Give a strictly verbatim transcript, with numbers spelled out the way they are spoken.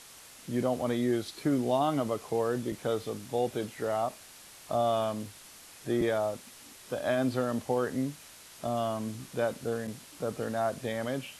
you don't want to use too long of a cord because of voltage drop. Um, the uh, the ends are important, um, that they're in, that they're not damaged.